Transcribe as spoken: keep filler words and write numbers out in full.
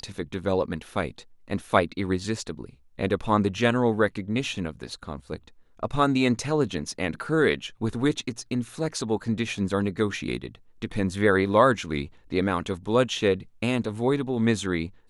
scientific development fight, and fight irresistibly, and upon the general recognition of this conflict, upon the intelligence and courage with which its inflexible conditions are negotiated, depends very largely the amount of bloodshed and avoidable misery